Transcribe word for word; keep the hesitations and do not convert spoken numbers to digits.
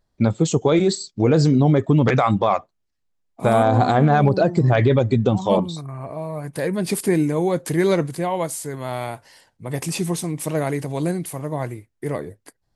يتنفسوا كويس، ولازم ان هم يكونوا بعيد عن بعض. فانا متاكد اه هيعجبك جدا اه خالص. اه تقريبا شفت اللي هو التريلر بتاعه، بس ما ما جاتليش فرصة نتفرج عليه. طب والله نتفرجوا عليه، ايه رأيك؟